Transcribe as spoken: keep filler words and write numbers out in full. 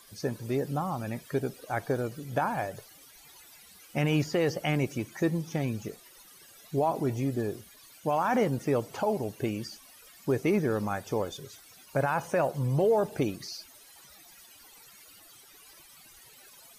sent to Vietnam, and it could have, I could have died. And he says, and if you couldn't change it, what would you do? Well, I didn't feel total peace with either of my choices, but I felt more peace